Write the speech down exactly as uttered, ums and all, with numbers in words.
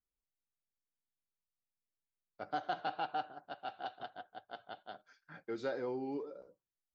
Eu já, eu,